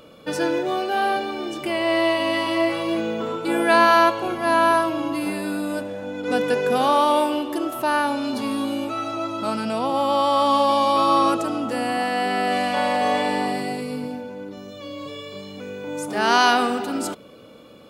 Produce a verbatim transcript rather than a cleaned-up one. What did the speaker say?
Isn't woman's game? You wrap around you, but the cold confounds you on an autumn day. Stout and